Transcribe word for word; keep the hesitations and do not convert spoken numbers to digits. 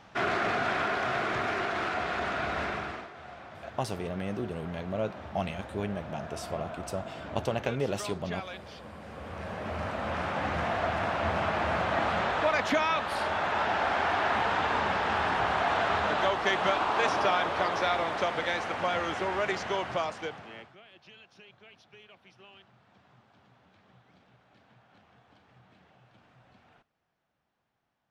Az a véleményed ugyanúgy megmarad, anélkül, hogy megbántasz valakit. Szóval attól neked miért lesz jobban a... Goalkeeper this time comes out on top against the player who's already scored past him. Yeah, great agility, great speed off his line.